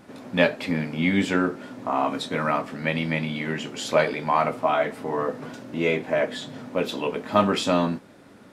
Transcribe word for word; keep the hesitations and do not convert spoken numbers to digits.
Neptune user. Um, it's been around for many, many years. It was slightly modified for the Apex, but it's a little bit cumbersome.